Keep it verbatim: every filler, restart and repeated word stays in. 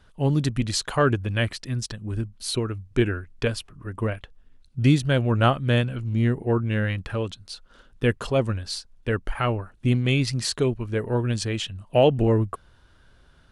only to be discarded the next instant with a sort of bitter, desperate regret. These men were not men of mere ordinary intelligence. Their cleverness, their power, the amazing scope of their organization, all bore